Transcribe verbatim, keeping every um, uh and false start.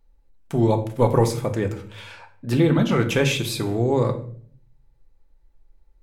пул вопросов-ответов. Delivery менеджеры чаще всего